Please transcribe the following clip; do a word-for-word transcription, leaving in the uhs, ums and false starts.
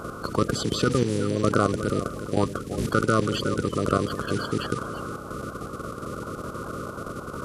Какой-то семьдесят на грамм берут. Вот. Когда обычно берут на грамм, скажите, случай?